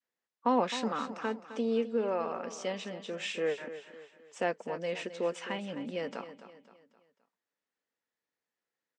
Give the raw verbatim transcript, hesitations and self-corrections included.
哦，是吗？他第一个先生就是在国内是做餐饮业的。